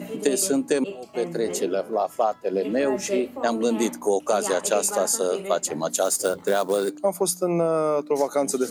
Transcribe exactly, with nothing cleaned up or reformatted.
Deci suntem o petrecere la fratele meu și ne-am gândit cu ocazia aceasta să facem această treabă. Am fost în, într-o vacanță de